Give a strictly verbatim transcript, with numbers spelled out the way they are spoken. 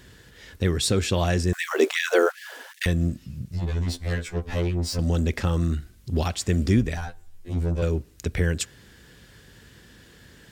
They were socializing, they were together, and you know, these parents were paying someone to come watch them do that, even though the parents